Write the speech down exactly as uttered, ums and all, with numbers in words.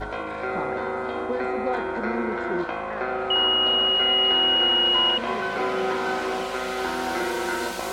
Where's the black community?